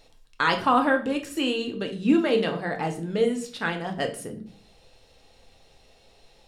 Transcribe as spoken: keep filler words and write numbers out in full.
I call her Big C, but you may know her as Miz China Hudson.